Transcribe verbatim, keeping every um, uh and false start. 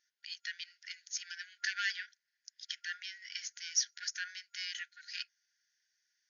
eh, también encima de un caballo y que también este supuestamente recoge